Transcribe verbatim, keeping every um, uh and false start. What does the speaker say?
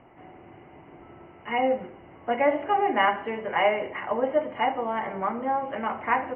I've, like, I just got my master's, and I always have to type a lot, and long nails are not practical.